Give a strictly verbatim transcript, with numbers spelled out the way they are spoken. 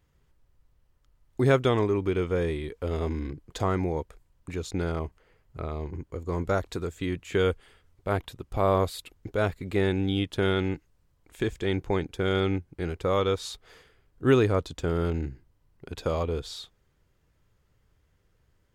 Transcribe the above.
We have done a little bit of a um, time warp just now. Um, we've gone back to the future, back to the past, back again, U-turn, fifteen-point turn in a TARDIS. Really hard to turn a TARDIS.